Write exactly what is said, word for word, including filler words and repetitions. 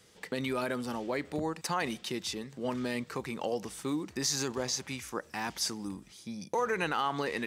Menu items on a whiteboard, tiny kitchen, one man cooking all the food. This is a recipe for absolute heat. Ordered an omelet in a